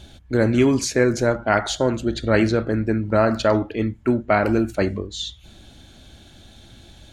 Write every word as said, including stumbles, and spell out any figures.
Granule cells have axons which rise up and then branch out in two parallel fibers.